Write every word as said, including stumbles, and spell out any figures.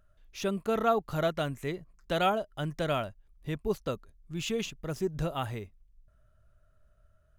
शंकरराव खरातांचे तराळ अंतराळ हे पुस्तक विशेष प्रसिद्ध आहे.